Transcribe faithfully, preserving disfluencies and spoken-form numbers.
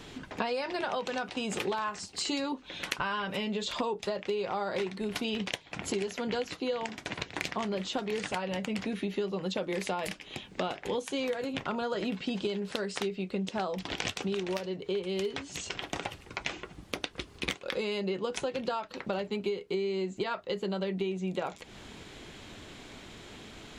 I am going to open up these last two um, and just hope that they are a Goofy. See, this one does feel on the chubbier side, and I think Goofy feels on the chubbier side. But we'll see. Ready? I'm going to let you peek in first, see if you can tell me what it is. And it looks like a duck, but I think it is, yep, it's another Daisy Duck.